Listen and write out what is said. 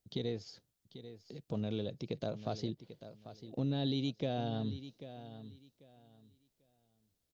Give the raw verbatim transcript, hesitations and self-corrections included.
quieres, quieres eh, ponerle la etiqueta fácil, una lírica